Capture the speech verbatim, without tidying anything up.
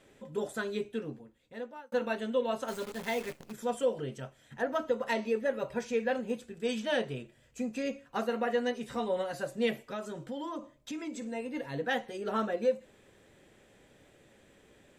doxsan yeddi rubl. Yəni bu Azərbaycanda olası Azərbaycan həqiqətən iflasa uğrayacaq. Əlbəttə bu Əliyevlər və Paşayevlərin heç bir vecdanı deyil. Çünki Azərbaycandan ithal olan əsas neft, qazın pulu kimin cibinə gedir? Əlbəttə İlham Əliyev